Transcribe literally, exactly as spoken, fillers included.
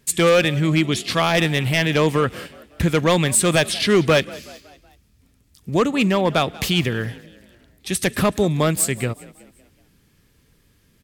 stood and who he was tried and then handed over to the Romans. So that's true. But what do we know about Peter just a couple months ago?